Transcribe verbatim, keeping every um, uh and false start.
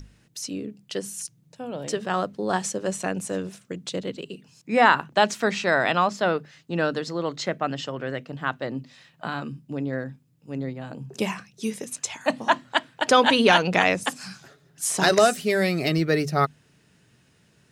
So you just totally develop less of a sense of rigidity. Yeah, that's for sure. And also, you know, there's a little chip on the shoulder that can happen um, when you're when you're young. Yeah, youth is terrible. Don't be young, guys. I love hearing anybody talk